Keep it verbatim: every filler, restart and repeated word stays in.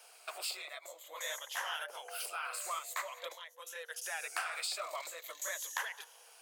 Shit that most will never try to go fly. That's why I spark the mic with lyrics that ignite a show. I'm living resurrected.